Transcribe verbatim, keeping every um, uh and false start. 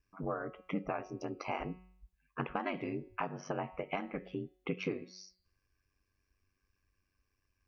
Word two thousand ten, and when I do, I will select the Enter key to choose.